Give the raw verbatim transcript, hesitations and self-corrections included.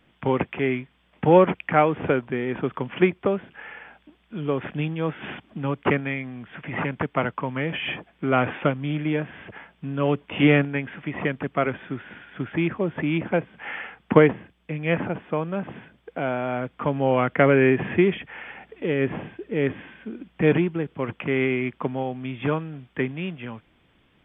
porque por causa de esos conflictos los niños no tienen suficiente para comer, las familias no tienen suficiente para sus, sus hijos y hijas, pues en esas zonas, uh, como acaba de decir, es, es terrible porque como un millón de niños